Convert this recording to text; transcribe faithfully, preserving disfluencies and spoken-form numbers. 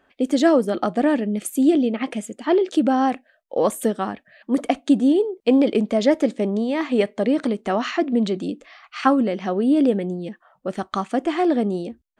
لتجاوز الأضرار النفسية اللي انعكست على الكبار والصغار، متأكدين أن الإنتاجات الفنية هي الطريق للتوحد من جديد حول الهوية اليمنية وثقافتها الغنية.